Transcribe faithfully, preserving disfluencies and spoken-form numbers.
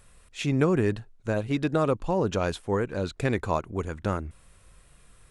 She noted that he did not apologize for it as Kennicott would have done.